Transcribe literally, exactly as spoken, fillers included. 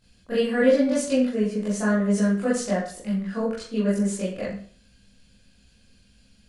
but he heard it indistinctly through the sound of his own footsteps and hoped he was mistaken.